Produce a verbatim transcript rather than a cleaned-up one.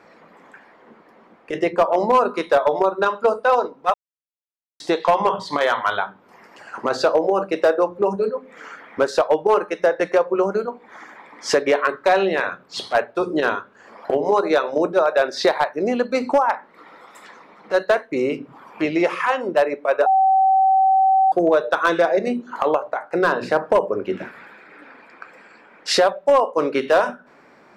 Ketika umur kita umur enam puluh tahun, baru istiqamah semayang malam. Masa umur kita dua puluh dulu, masa umur kita tiga puluh dulu. Segi akalnya, sepatutnya umur yang muda dan sihat ini lebih kuat. Tetapi pilihan daripada Allah Ta'ala ini, Allah tak kenal siapa pun kita. Siapa pun kita,